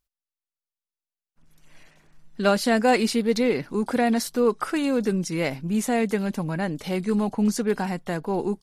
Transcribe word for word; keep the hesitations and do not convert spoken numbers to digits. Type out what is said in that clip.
러시아가 이십일 일 우크라이나 수도 크이우 등지에 미사일 등을 동원한 대규모 공습을 가했다고